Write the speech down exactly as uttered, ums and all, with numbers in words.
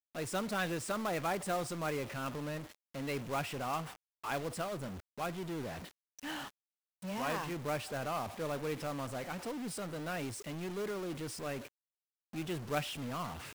Like sometimes if somebody, if I tell somebody a compliment and they brush it off, I will tell them, why'd you do that? Yeah. Why did you brush that off? They're like, what are you talking about? I was like, I told you something nice and you literally just like, you just brushed me off.